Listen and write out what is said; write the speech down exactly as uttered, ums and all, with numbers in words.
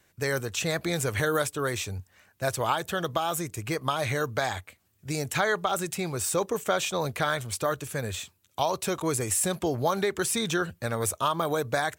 They are the champions of hair restoration. That's why I turned to Bosley to get my hair back. The entire Bosley team was so professional and kind from start to finish. All it took was a simple one-day procedure, and I was on my way back